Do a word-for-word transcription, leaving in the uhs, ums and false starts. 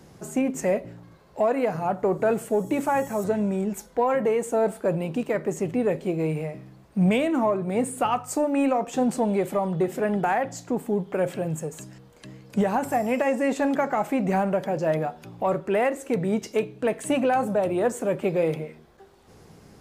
Seats है और यहाँ टोटल पैंतालीस हज़ार मील्स पर डे सर्व करने की कैपेसिटी रखी गई है। मेन हॉल में सात सौ मील ऑप्शंस होंगे from different diets to food preferences. यहाँ सैनिटाइजेशन का काफ़ी ध्यान रखा जाएगा और प्लेयर्स के बीच एक प्लेक्सी ग्लास बैरियर्स रखे गए हैं।